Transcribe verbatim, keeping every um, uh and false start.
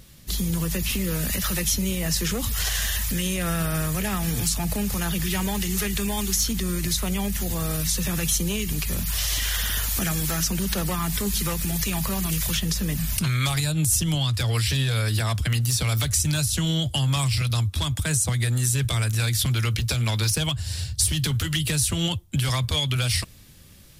qui n'auraient pas pu euh, être vaccinés à ce jour. Mais euh, voilà, on, on se rend compte qu'on a régulièrement des nouvelles demandes aussi de, de soignants pour euh, se faire vacciner. Donc euh, voilà, on va sans doute avoir un taux qui va augmenter encore dans les prochaines semaines. Marianne Simon, interrogée hier après-midi sur la vaccination en marge d'un point presse organisé par la direction de l'hôpital Nord de Sèvres suite aux publications du rapport de la Chambre.